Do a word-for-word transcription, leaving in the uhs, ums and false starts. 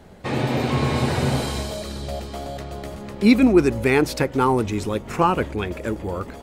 Even with advanced technologies like Product Link at work,